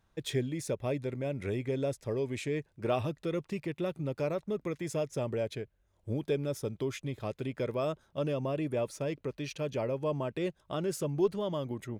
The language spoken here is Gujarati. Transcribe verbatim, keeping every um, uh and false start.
છેલ્લી સફાઈ દરમિયાન રહી ગયેલા સ્થળો વિશે ગ્રાહક તરફથી કેટલાક નકારાત્મક પ્રતિસાદ સાંભળ્યા છે. હું તેમના સંતોષની ખાતરી કરવા અને અમારી વ્યાવસાયિક પ્રતિષ્ઠા જાળવવા માટે આને સંબોધવા માંગુ છું.